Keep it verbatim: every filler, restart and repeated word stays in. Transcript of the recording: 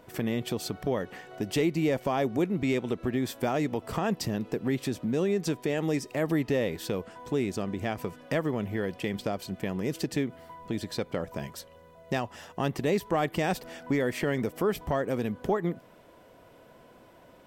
financial support. The J D F I wouldn't be able to produce valuable content that reaches millions of families every day. So please, on behalf of everyone here at James Dobson Family Institute, please accept our thanks. Now, on today's broadcast, we are sharing the first part of an important